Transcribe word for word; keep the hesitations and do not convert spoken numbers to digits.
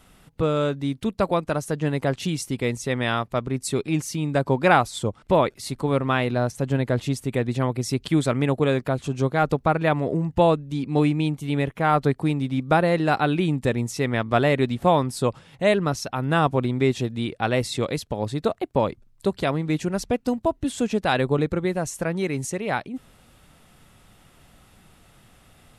di tutta quanta la stagione calcistica insieme a Fabrizio il Sindaco Grasso. Poi, siccome ormai la stagione calcistica diciamo che si è chiusa, almeno quella del calcio giocato, parliamo un po' di movimenti di mercato e quindi di Barella all'Inter insieme a Valerio Di Fonso, Elmas a Napoli invece di Alessio Esposito, e poi tocchiamo invece un aspetto un po' più societario con le proprietà straniere in Serie A.